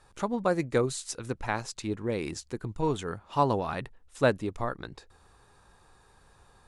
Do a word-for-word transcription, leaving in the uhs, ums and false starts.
Troubled by the ghosts of the past he had raised, the composer, hollow-eyed, fled the apartment.